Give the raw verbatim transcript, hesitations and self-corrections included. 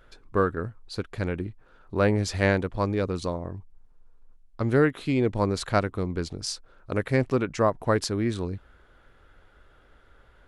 Burger, said Kennedy, laying his hand upon the other's arm. I'm very keen upon this catacomb business, and I can't let it drop quite so easily.